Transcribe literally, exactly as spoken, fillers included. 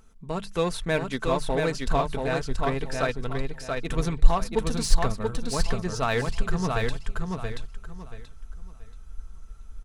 But though Smerdyakov always talked of that with great excitement, it was impossible to discover what he desired to come of it.